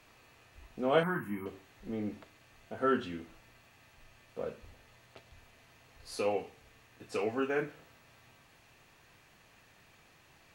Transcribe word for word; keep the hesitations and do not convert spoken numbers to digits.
No, I heard you. I mean, I heard you. But, so, it's over then?